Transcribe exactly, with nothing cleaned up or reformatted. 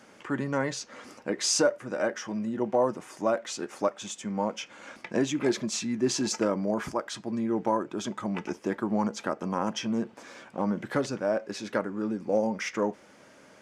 pretty nice, except for the actual needle bar, the flex. It flexes too much. As you guys can see, this is the more flexible needle bar. It doesn't come with the thicker one. It's got the notch in it. Um, and because of that, this has got a really long stroke.